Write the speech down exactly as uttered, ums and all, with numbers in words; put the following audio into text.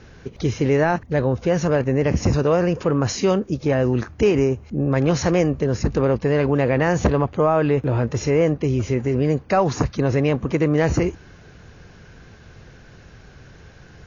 que se le da la confianza para tener acceso a toda la información y que adultere mañosamente, ¿no es cierto?, para obtener alguna ganancia, lo más probable, los antecedentes, y se determinen causas que no tenían por qué terminarse.